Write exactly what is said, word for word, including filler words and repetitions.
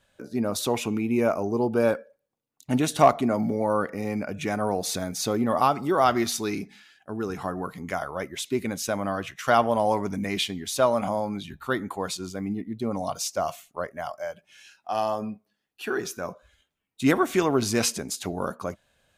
you know, social media a little bit and just talk, you know, more in a general sense. So, you know, you're obviously a really hardworking guy, right? You're speaking at seminars, you're traveling all over the nation, you're selling homes, you're creating courses. I mean, you're, you're doing a lot of stuff right now, Ed. Um, curious though, do you ever feel a resistance to work? Like,